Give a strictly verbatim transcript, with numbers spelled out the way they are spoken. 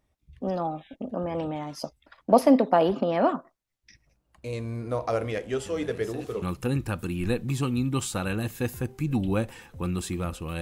No, no me animé a eso. ¿Vos en tu país nieva? E no, allora mira, io sono di Perù, però... Al trenta aprile bisogna indossare la F F P due quando si va su